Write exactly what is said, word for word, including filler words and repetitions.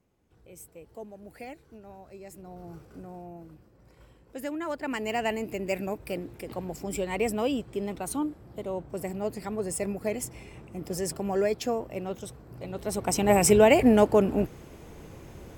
Este, como mujer, no, ellas no, no, pues de una u otra manera dan a entender, ¿no? Que, que como funcionarias, ¿no? Y tienen razón, pero pues no dejamos de ser mujeres. Entonces, como lo he hecho en otros, en otras ocasiones, así lo haré, no con un